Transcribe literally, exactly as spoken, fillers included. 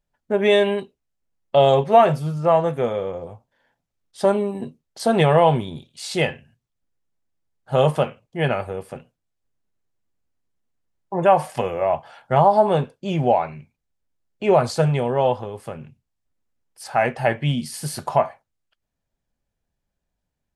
那边呃，不知道你知不知道那个生生牛肉米线河粉，越南河粉，他们叫粉哦。然后他们一碗一碗生牛肉河粉才台币四十块。